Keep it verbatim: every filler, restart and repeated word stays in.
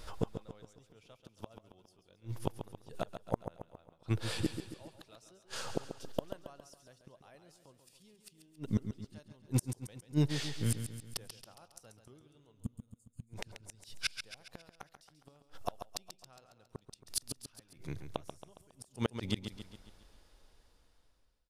und man aber jetzt nicht mehr schafft, ins Wahlbüro zu rennen, wovon ich äh, Online-Wahl machen. Ich finde es auch klasse. Und Online-Wahl ist vielleicht nur eines von vielen, vielen Möglichkeiten und Instrumenten, wie der Staat seine Bürgerinnen und Bürger kann, sich stärker, aktiver, auch digital an der Politik zu beteiligen. Was es noch für Instrumente gibt,